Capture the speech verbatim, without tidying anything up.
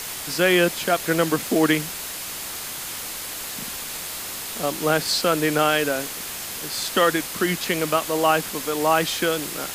Isaiah chapter number forty. Um, last Sunday night I started preaching about the life of Elisha, and